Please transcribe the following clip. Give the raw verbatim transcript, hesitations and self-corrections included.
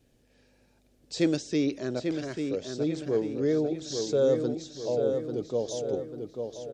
Timothy and Epaphras, these were real servants of the gospel.